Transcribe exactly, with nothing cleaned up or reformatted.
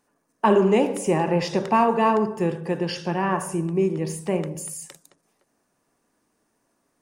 A Lumnezia resta pauc auter che da sperar sin megliers temps.